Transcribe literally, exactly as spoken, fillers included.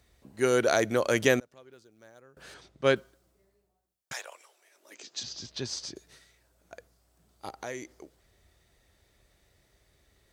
good. I know, again, that probably doesn't matter, but I don't know, man. Like, it's just, it's just, I, I